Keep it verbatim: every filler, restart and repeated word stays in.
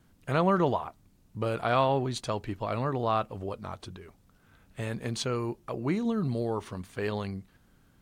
And I learned a lot. But I always tell people I learned a lot of what not to do. And and so we learn more from failing